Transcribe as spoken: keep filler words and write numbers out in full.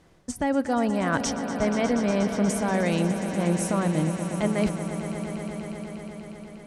As they were going out, they met a man from Cyrene named Simon, and they